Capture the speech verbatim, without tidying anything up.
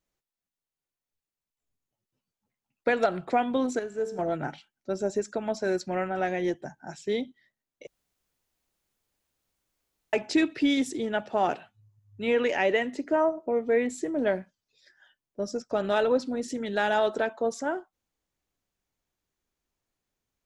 Perdón, crumbles es desmoronar. Entonces así es como se desmorona la galleta. Así. Like two peas in a pod. Nearly identical or very similar. Entonces cuando algo es muy similar a otra cosa,